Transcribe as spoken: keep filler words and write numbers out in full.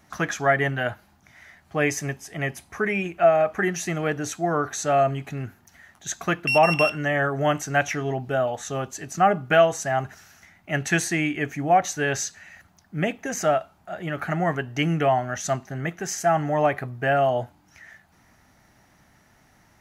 clicks right into place, and it's and it's pretty uh, pretty interesting the way this works. Um, you can just click the bottom button there once, and that's your little bell. So it's it's not a bell sound. And Tussie, if you watch this, make this a, a you know kind of more of a ding dong or something. Make this sound more like a bell.